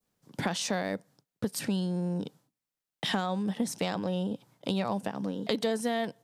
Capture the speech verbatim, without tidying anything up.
pressure between him, his family, and your own family. It doesn't